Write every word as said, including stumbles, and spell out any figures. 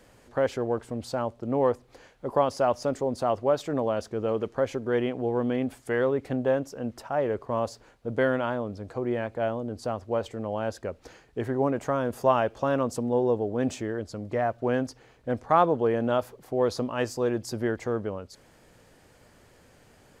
Pressure works from south to north. Across south central and southwestern Alaska, though, the pressure gradient will remain fairly condensed and tight across the Barren Islands and Kodiak Island in southwestern Alaska. If you're going to try and fly, plan on some low-level wind shear and some gap winds, and probably enough for some isolated severe turbulence.